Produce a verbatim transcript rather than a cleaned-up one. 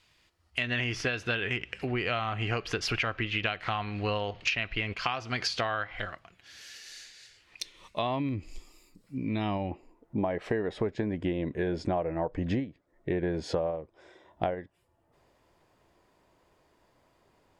And then he says that he, we uh, he hopes that Switch R P G dot com will champion Cosmic Star Heroine. Um, now my favorite Switch indie game is not an R P G. It is uh, I